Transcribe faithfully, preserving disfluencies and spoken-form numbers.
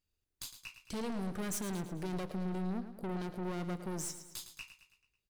Teri muntu asaana kugenda ku mulimu ku lunaku lw'abakozi.